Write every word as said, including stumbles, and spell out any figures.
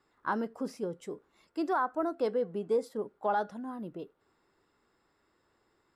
आमे खुशी अछु किंतु आपण केबे विदेश रु कलाधन आनिबे